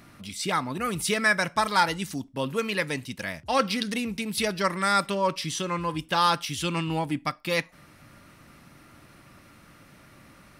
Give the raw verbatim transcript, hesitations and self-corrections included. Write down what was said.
Oggi siamo di nuovo insieme per parlare di Football duemilaventitré. Oggi il Dream Team si è aggiornato, ci sono novità, ci sono nuovi pacchetti.